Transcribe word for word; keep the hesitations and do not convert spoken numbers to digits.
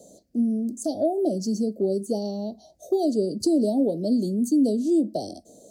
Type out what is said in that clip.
嗯，在欧美这些国家，或者就连我们邻近的日本，